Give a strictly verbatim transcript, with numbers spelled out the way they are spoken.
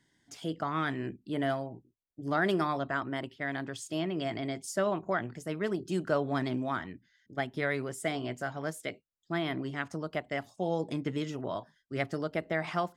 take on, you know, learning all about Medicare and understanding it. And it's so important because they really do go one in one. Like Gary was saying, it's a holistic plan. We have to look at the whole individual. We have to look at their health